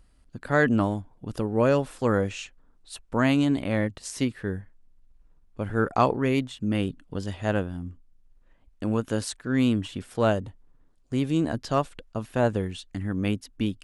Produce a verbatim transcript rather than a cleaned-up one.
The cardinal, with a royal flourish, sprang in air to seek her, but her outraged mate was ahead of him, and with a scream she fled, leaving a tuft of feathers in her mate's beak.